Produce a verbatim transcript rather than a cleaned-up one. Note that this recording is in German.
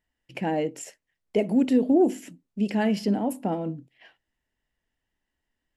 Der gute Ruf, wie kann ich den aufbauen?